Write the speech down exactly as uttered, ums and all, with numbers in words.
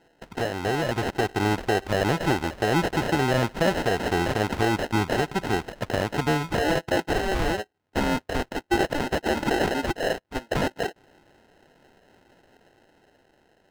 Then they understood the need for a parliamentary reform, considering their ancestors and imposed new difficulties accountable.